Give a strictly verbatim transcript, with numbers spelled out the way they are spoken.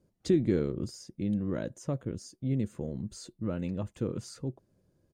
Two girls in red soccer uniforms running after a soccer ball.